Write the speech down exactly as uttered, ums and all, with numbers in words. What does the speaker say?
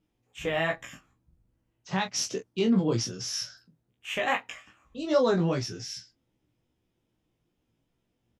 Check. Text invoices. Check. Email invoices.